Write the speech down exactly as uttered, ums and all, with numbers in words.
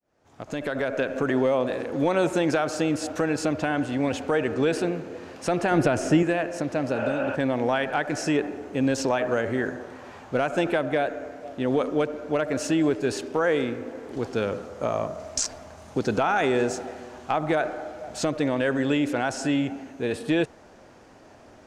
I think I got that pretty well. One of the things I've seen printed sometimes, you want to spray to glisten. Sometimes I see that, sometimes I don't, depending on the light. I can see it in this light right here. But I think I've got, you know, what, what, what I can see with this spray, with the, uh, with the dye is, I've got something on every leaf, and I see that it's just